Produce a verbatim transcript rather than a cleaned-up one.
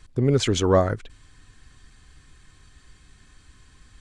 The ministers arrived.